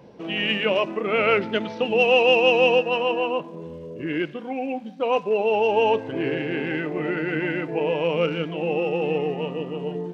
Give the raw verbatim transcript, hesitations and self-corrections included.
И о прежнем слова, и друг заботливый больной.